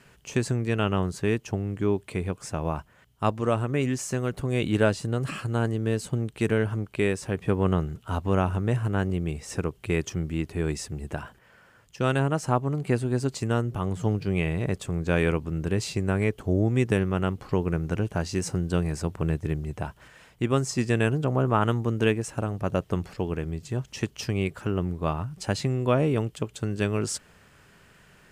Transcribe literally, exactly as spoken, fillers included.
최승진 아나운서의 종교개혁사와 아브라함의 일생을 통해 일하시는 하나님의 손길을 함께 살펴보는 아브라함의 하나님이 새롭게 준비되어 있습니다. 주안의 하나 사 부는 계속해서 지난 방송 중에 애청자 여러분들의 신앙에 도움이 될 만한 프로그램들을 다시 선정해서 보내드립니다. 이번 시즌에는 정말 많은 분들에게 사랑받았던 프로그램이지요. 최충희 칼럼과 자신과의 영적 전쟁을